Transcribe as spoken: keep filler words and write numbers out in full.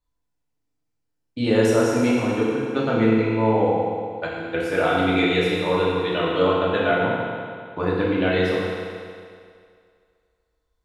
Y es así mismo. Yo, por ejemplo, también tengo el tercer anime que vi así en orden, porque Naruto es bastante largo. Después de terminar eso,